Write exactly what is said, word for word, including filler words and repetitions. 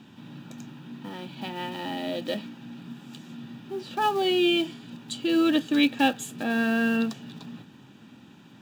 I had, it was probably two to three cups of